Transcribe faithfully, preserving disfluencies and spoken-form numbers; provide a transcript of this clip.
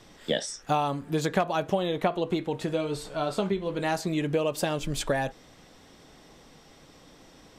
Yes. Um, there's a couple. I've pointed a couple of people to those. Uh, some people have been asking you to build up sounds from scratch.